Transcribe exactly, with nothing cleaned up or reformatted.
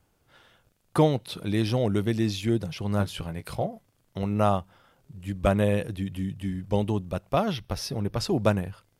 Quand les gens ont levé les yeux d'un journal sur un écran, on a du, banner, du, du, du bandeau de bas de page, passé, on est passé au banner.